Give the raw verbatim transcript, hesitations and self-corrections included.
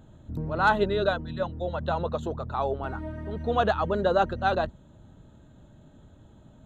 wallahi naira miliyan goma ta maka so ka kawo mana in kuma da abin da zaka ƙara